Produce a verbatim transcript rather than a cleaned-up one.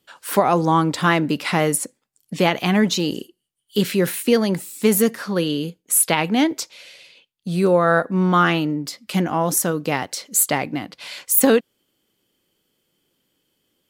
for a long time, because that energy, if you're feeling physically stagnant, your mind can also get stagnant. So